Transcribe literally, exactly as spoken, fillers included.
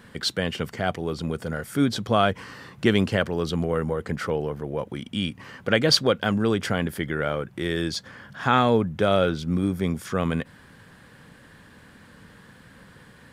expansion of capitalism within our food supply, giving capitalism more and more control over what we eat. But I guess what I'm really trying to figure out is how does moving from an